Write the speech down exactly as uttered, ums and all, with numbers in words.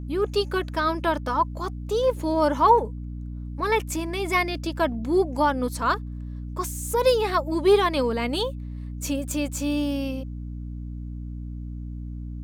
यो ticket counter त कति फोहोर हौ! मलाई चेन्नई जाने टिकट बुक गर्नु छ, कसरी यहाँ उभिरहने होला नि? छिः छिः छिः!